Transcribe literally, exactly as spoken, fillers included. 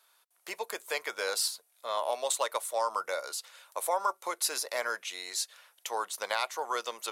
People could think of this uh, almost like a farmer does. A farmer puts his energies towards the natural rhythms of